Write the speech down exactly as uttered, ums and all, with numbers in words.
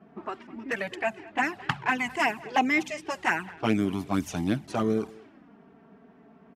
Pod buteleczka, ta, ale ta, dla mężczyzn to ta. Fajne urozmaicenie. Całe